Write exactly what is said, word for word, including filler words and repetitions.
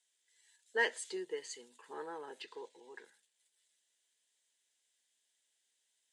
Let's do this in chronological order.